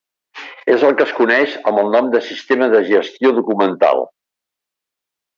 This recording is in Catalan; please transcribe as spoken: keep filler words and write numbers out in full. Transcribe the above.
És el que es coneix amb el nom de sistema de gestió documental.